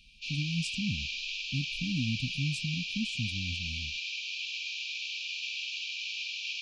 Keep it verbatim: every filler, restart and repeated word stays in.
Last time, I promised to answer your questions last night.